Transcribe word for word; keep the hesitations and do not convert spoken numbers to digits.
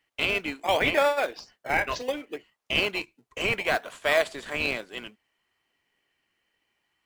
Andy. Oh, he Andy, does. Absolutely. You know, Andy Andy got the fastest hands in the